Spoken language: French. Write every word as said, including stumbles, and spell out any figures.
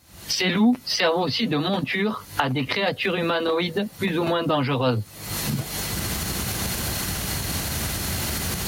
Ces loups servent aussi de monture à des créatures humanoïdes plus ou moins dangereuses.